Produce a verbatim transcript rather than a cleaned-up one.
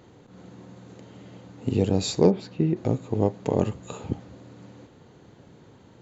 ярославский аквапарк